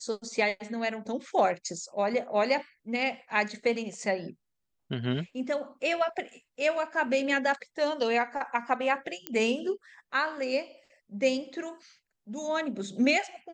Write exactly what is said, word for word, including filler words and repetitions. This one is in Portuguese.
sociais não eram tão fortes. Olha, olha, né, a diferença aí. Uhum. Então, eu, eu acabei me adaptando, eu acabei aprendendo a ler dentro do ônibus, mesmo com